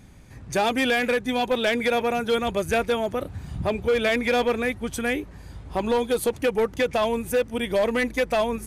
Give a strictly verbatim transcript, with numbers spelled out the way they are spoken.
जहाँ भी लैंड रहती है वहाँ पर लैंड गिराबर जो है ना बस जाते हैं वहाँ पर। हम कोई लैंड गिराबर नहीं, कुछ नहीं। हम लोगों के सबके बोर्ड के ताउन से, पूरी गवर्नमेंट के ताउन